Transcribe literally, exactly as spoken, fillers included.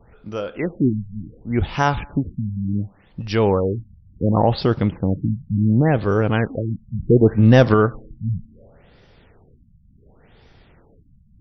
The issue is you have to find joy in all circumstances. Never, and I, I say this never,